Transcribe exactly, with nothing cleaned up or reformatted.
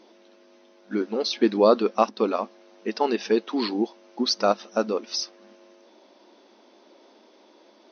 Le nom suédois de Hartola est en effet toujours Gustaf Adolphs.